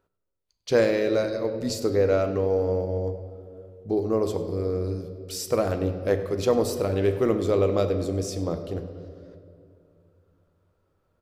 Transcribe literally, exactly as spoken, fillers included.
Cioè, la- ho visto che erano, boh, non lo so, eh, strani, ecco, diciamo strani, per quello mi sono allarmato e mi sono messo in macchina.